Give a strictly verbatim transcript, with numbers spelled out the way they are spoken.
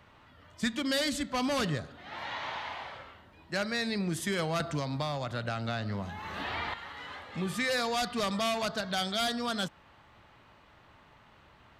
Si tumeishi pamoja? Jameni, msiwe watu ambao watadanganywa. Msiwe watu ambao watadanganywa na